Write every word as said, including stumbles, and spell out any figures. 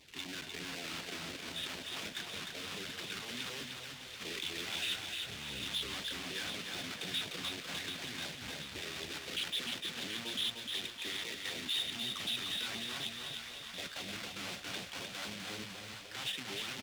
cinco o seis años va a cambiar casi